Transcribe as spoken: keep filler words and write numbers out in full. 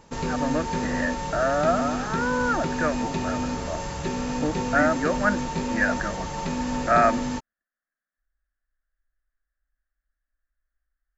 Have a look here. Uh, let's go. Oh, uh, you got one? Yeah, I've got one. Um,